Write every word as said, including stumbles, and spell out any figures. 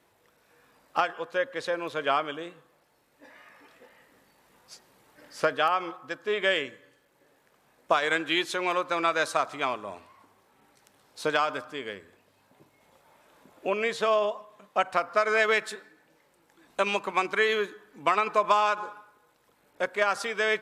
ਅੱਜ ਉੱਥੇ ਕਿਸੇ ਨੂੰ ਸਜ਼ਾ ਮਿਲੀ, ਸਜ਼ਾ ਦਿੱਤੀ ਗਈ ਭਾਈ ਰਣਜੀਤ ਸਿੰਘ ਵੱਲੋਂ ਅਤੇ ਉਹਨਾਂ ਦੇ ਸਾਥੀਆਂ ਵੱਲੋਂ ਸਜ਼ਾ ਦਿੱਤੀ ਗਈ। ਉੱਨੀ ਸੌ ਅਠੱਤਰ ਦੇ ਵਿੱਚ ਮੁੱਖ ਮੰਤਰੀ ਬਣਨ ਤੋਂ ਬਾਅਦ ਇਕਿਆਸੀ ਦੇ ਵਿੱਚ